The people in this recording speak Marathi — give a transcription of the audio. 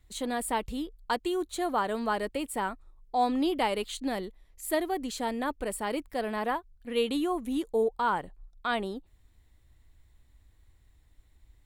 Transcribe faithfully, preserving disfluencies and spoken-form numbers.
क्षणासाठी अतिउच्च वारंवारतेचा ऑम्निडायरेक्शनल सर्व दिशांना प्रसारित करणारा रेडिओ व्हीओआर आणि